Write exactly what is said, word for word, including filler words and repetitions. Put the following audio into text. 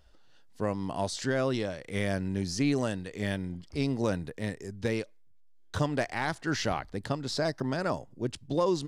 from Australia and New Zealand and England, and they come to Aftershock. They come to Sacramento, which blows